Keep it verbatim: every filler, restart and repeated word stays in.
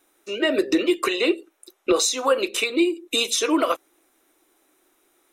Tenna medden ikelli neɣ siwa nekkini i yettrun ɣef